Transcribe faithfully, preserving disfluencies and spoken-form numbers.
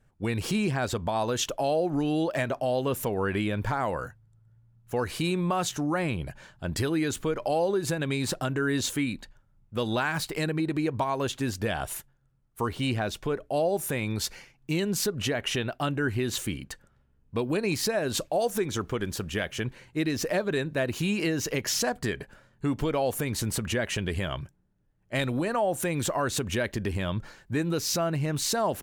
when he has abolished all rule and all authority and power. For he must reign until he has put all his enemies under his feet. The last enemy to be abolished is death, for he has put all things in subjection under his feet. But when he says all things are put in subjection, it is evident that he is accepted who put all things in subjection to him. And when all things are subjected to him, then the Son himself